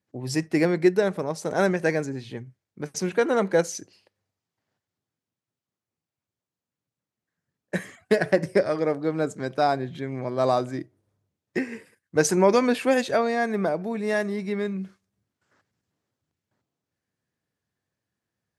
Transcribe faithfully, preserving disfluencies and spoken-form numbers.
وزدت جامد جدًا، فأنا أصلًا أنا محتاج أنزل الgym، بس المشكلة إن أنا مكسل. دي أغرب جملة سمعتها عن الgym والله العظيم. بس الموضوع مش وِحِش أوي يعني، مقبول يعني ييجي منه.